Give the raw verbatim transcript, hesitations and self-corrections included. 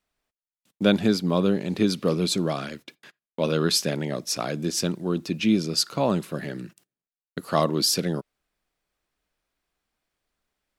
Then his mother and his brothers arrived. While they were standing outside, they sent word to Jesus, calling for him. The crowd was sitting around.